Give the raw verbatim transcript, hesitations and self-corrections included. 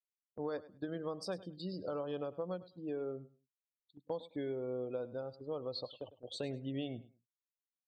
Ouais, deux mille vingt-cinq, ils disent. Alors, il y en a pas mal qui, euh, qui pensent que euh, la dernière saison, elle va sortir pour Thanksgiving.